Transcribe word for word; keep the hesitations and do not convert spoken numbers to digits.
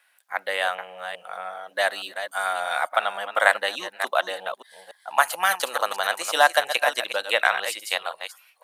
ada yang uh, dari uh, apa namanya beranda YouTube, ada yang nggak, macam-macam teman-teman. Nanti silakan cek aja di bagian analisis channel.